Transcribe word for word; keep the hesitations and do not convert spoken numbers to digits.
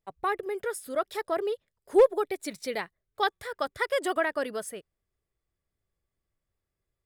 ଆପାର୍ଟମେଣ୍ଟର ସୁରକ୍ଷାକର୍ମୀ ଖୁବ୍ ଗୋଟେ ଚିଡ଼୍‌ଚିଡ଼ା, କଥା କଥାକେ ଝଗଡ଼ା କରି ବସେ ।